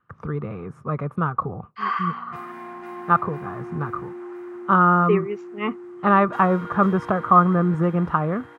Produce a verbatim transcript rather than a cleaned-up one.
three days. Like, it's not cool. Not cool, guys. Not cool. Um, Seriously. And I've I've come to start calling them Zig and Tyre.